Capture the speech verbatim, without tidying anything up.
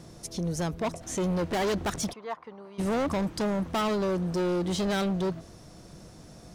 Ce qui nous importe, c'est une période particulière que nous vivons. Quand on parle de, du général de